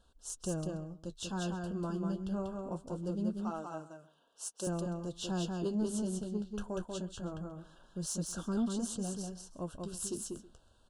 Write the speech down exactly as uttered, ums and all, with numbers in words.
Still the child reminded her of the living Father. Still the child innocently tortured her with the consciousness of deceit.